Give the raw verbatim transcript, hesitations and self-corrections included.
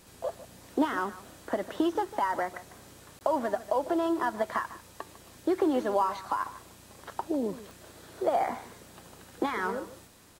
Now, put a piece of fabric over the opening of the cup. You can use a washcloth. Ooh. There. Now,